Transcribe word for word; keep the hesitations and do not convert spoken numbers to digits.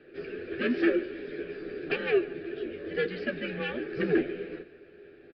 Vincent? Oh, did I do something wrong?